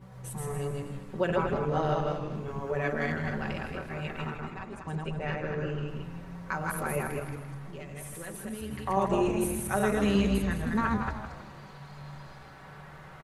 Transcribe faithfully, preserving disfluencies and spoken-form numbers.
Um, what about the love, you know, whatever in her life? Right? And that was one thing that really, I was like, yes, let's make all these other things kind of not